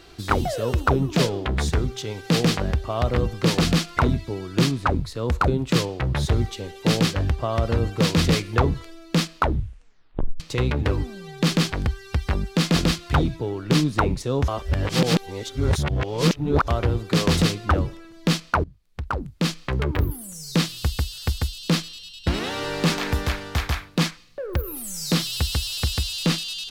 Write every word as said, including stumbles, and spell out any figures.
Losing self-control, searching for that pot of gold. People losing self-control, searching for that pot of gold. Take note, take note. People losing self-control, it's your sword, new pot of gold. Take note.